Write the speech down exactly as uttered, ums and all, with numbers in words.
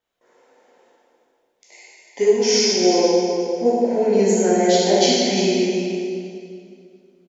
ты ушел куку не знаешь а четыре